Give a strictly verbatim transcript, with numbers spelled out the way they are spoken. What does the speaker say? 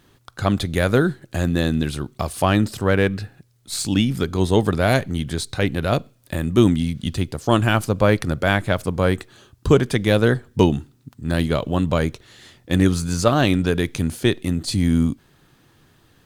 come together, and then there's a, a fine threaded sleeve that goes over that, and you just tighten it up, and boom, you, you take the front half of the bike and the back half of the bike, put it together, boom, now you got one bike. And it was designed that it can fit into